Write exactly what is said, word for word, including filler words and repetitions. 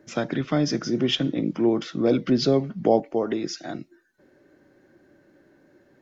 Sacrifice exhibition includes well-preserved bog bodies and